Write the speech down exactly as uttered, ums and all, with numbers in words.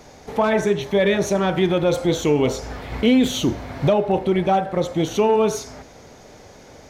Faz a diferença na vida das pessoas. Isso dá oportunidade para as pessoas